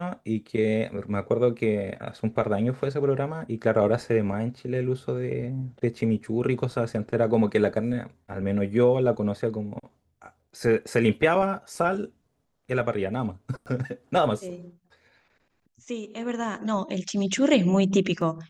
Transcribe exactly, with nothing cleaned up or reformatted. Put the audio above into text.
y que me acuerdo que hace un par de años fue ese programa y claro, ahora se ve más en Chile el uso de, de chimichurri y cosas así. Antes era como que la carne, al menos yo la conocía como... Se, se limpiaba sal y a la parrilla, nada más. Nada más. Sí. Sí, es verdad. No, el chimichurri es muy típico.